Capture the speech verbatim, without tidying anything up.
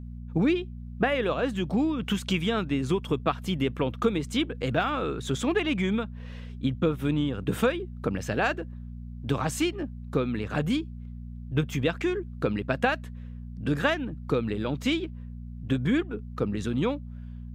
Oui, bah et le reste du coup, tout ce qui vient des autres parties des plantes comestibles, eh ben, euh, ce sont des légumes. Ils peuvent venir de feuilles, comme la salade, de racines, comme les radis, de tubercules, comme les patates, de graines, comme les lentilles, de bulbes, comme les oignons,